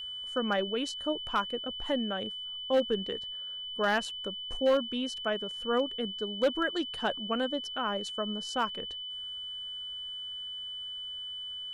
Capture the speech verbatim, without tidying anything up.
from my waistcoat pocket a penknife, opened it, grasped the poor beast by the throat, and deliberately cut one of its eyes from the socket.